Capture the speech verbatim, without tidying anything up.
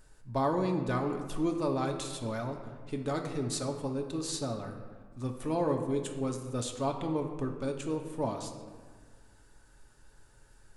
Burrowing down through the light soil, he dug himself a little cellar, the floor of which was the stratum of perpetual frost.